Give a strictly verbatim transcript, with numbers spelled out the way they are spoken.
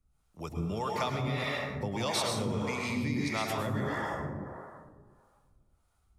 with more coming in, but we also know B E V is not for everyone.